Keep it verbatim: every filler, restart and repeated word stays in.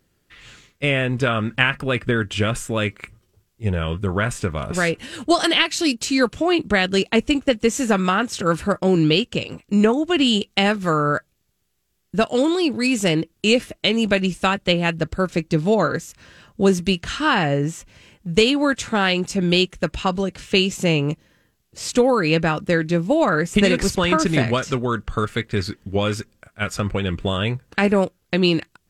and um, act like they're just like, you know, the rest of us. Right. Well, and actually, to your point, Bradley, I think that this is a monster of her own making. Nobody ever, the only reason, if anybody thought they had the perfect divorce, was because they were trying to make the public-facing story about their divorce. Can that you it explain was to me what the word perfect is was at some point implying? I don't, I mean,